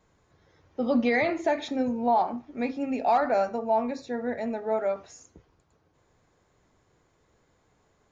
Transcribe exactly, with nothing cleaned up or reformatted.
The Bulgarian section is long, making the Arda the longest river in the Rhodopes.